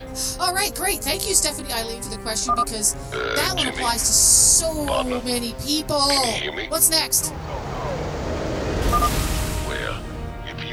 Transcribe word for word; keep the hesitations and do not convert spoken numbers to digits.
All right, great. Thank you, Stephanie Eileen, for the question, because uh, that one Jimmy, applies to so partner. many people. Can you hear me? What's next?